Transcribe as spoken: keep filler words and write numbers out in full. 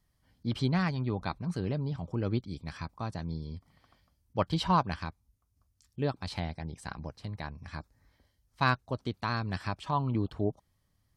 อี พี หน้ายังอยู่กับหนังสือเล่มนี้ของคุณรวิทย์อีกนะครับก็จะมีบทที่ชอบนะครับเลือกมาแชร์กันอีกสามบทเช่นกันนะครับฝากกดติดตามนะครับช่อง YouTube